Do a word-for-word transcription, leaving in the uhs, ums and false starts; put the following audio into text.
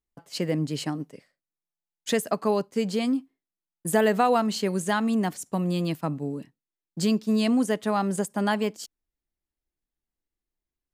lat siedemdziesiątych. Przez około tydzień zalewałam się łzami na wspomnienie fabuły. Dzięki niemu zaczęłam zastanawiać